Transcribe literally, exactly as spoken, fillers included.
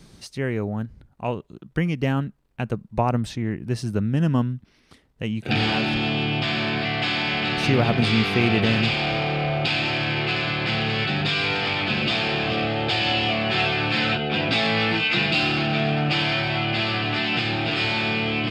stereo one. I'll bring it down at the bottom so you're, this is the minimum that you can have. See what happens when you fade it in.